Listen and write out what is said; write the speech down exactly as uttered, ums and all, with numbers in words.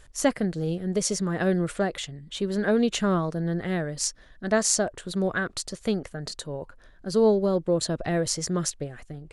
Secondly, and this is my own reflection, she was an only child and an heiress, and as such was more apt to think than to talk, as all well-brought-up heiresses must be, I think.